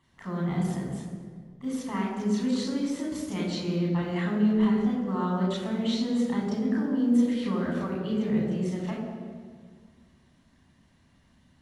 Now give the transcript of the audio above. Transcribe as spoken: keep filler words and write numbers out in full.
cholinesterase. This fact is richly substantiated by the homeopathic law, which furnishes identical means of cure for either of these effects.